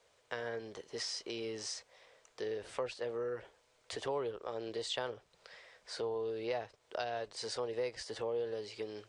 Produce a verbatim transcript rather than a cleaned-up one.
and this is the first ever tutorial on this channel. So yeah, uh, it's a Sony Vegas tutorial, as you can